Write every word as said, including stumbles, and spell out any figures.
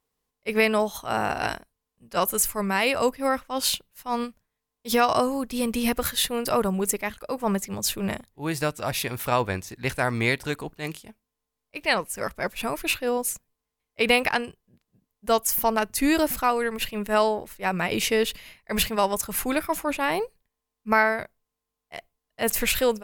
Ik weet nog uh, dat het voor mij ook heel erg was van... Weet je wel, oh, die en die hebben gezoend. Oh, dan moet ik eigenlijk ook wel met iemand zoenen. Hoe is dat als je een vrouw bent? Ligt daar meer druk op, denk je? Ik denk dat het heel erg per persoon verschilt. Ik denk aan dat van nature vrouwen er misschien wel... Of ja, meisjes er misschien wel wat gevoeliger voor zijn. Maar het verschilt